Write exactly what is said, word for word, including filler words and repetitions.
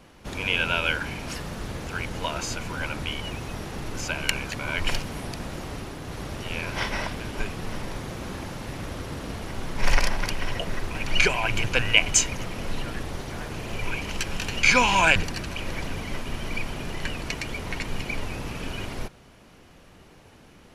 We need another three plus if we're going to beat Saturday's back. Yeah. Oh my god, get the net! Oh my god!